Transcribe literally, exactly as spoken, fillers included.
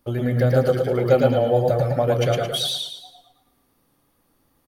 ლიმიდან და დატყულიდან მომავალ დამხმარე ჯაჭვს.